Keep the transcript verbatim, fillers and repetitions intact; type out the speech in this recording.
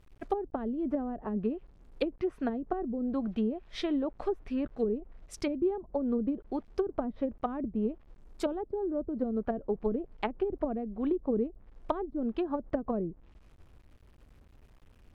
এরপর পালিয়ে যাওয়ার আগে একটি স্নাইপার বন্দুক দিয়ে সে লক্ষ্য স্থির করে স্টেডিয়াম ও নদীর উত্তর পাশের পাড় দিয়ে চলাচলরত জনতার ওপরে একের পর এক গুলি করে পাঁচজনকে হত্যা করে।